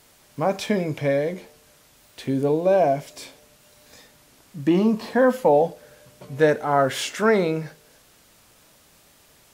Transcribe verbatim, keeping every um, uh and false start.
my tuning peg to the left, being careful that our string